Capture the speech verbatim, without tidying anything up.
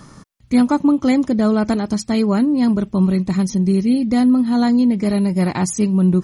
Tiongkok mengklaim kedaulatan atas Taiwan yang berpemerintahan sendiri dan menghalangi negara-negara asing mendukung